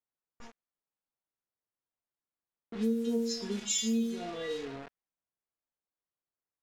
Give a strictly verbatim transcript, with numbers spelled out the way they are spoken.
Включи, ё-моё.